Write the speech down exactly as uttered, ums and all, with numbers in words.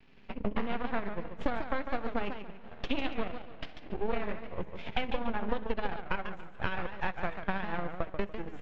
I never heard of it. So at first I was like, can't wait. Where is this? And then when I looked it up, I was, I, I started crying. I was like, this is